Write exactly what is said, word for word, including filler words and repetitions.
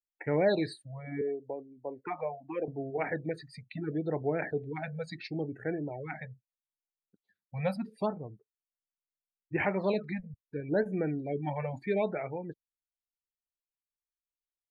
كوارث وبلطجة وضرب، وواحد ماسك سكينة بيضرب واحد، وواحد ماسك شومة بيتخانق مع واحد، والناس بتتفرج. دي حاجة غلط جدا. لازما لو ما هو لو في ردع هو مش